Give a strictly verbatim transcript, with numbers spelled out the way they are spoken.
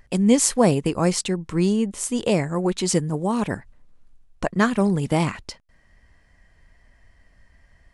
In this way, the oyster breathes the air which is in the water. But not only that.